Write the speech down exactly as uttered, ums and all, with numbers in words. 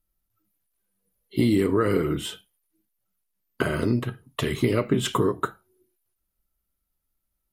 He arose, and, taking up his crook,